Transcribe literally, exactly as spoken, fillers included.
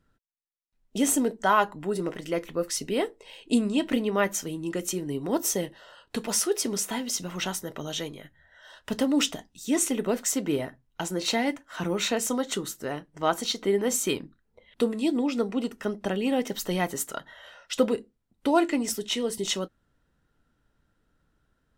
Если мы так будем определять любовь к себе и не принимать свои негативные эмоции, то, по сути, мы ставим себя в ужасное положение. Потому что если любовь к себе означает хорошее самочувствие двадцать четыре на семь, то мне нужно будет контролировать обстоятельства, чтобы только не случилось ничего.